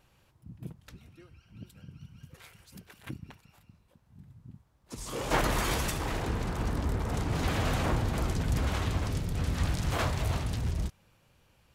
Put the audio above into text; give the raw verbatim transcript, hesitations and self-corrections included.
What are you doing?